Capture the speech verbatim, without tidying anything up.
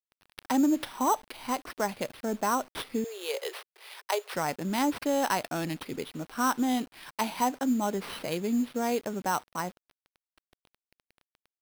I'm in the top tax bracket for about two years. I drive a Mazda, I own a two-bedroom apartment, I have a modest savings rate of about five